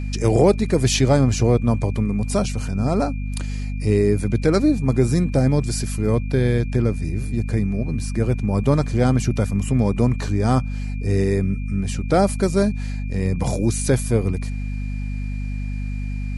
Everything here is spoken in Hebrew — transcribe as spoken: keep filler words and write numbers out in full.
אירוטיקה ושירה עם המשוררת נועם פרטון במוצ"ש וכן הלאה. ובתל אביב, מגזין טיימאוט וספריות תל אביב יקיימו במסגרת מועדון הקריאה המשותף. הם עשו מועדון קריאה משותף כזה, בחרו ספר